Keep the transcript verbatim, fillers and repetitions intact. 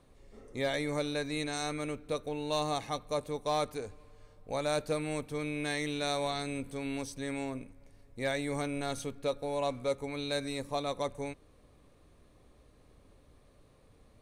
يا أيها الذين آمنوا اتقوا الله حق تقاته ولا تموتن إلا وأنتم مسلمون. يا أيها الناس اتقوا ربكم الذي خلقكم